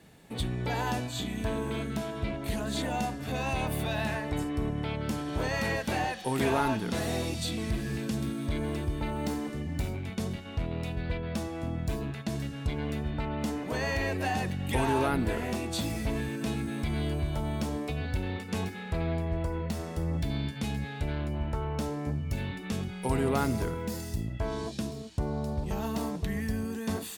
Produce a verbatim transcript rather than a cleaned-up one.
About you, 'cause you're perfect. Way that God made you. Way that God made you. Oleander.